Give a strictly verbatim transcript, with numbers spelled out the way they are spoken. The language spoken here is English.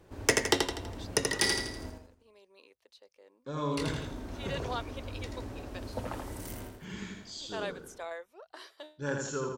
He made me eat the chicken. Oh. He didn't want me to eat only vegetables. So, he thought I would starve. That's so